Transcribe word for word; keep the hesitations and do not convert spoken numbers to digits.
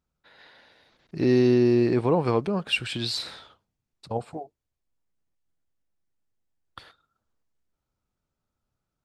Et, et voilà, on verra bien, qu'est-ce que je te dis. Ça en fout.